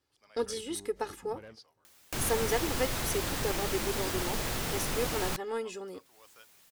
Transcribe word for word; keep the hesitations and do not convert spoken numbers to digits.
On dit juste que parfois, ça nous arrive en fait tous et toutes d'avoir des débordements parce qu'on a vraiment une journée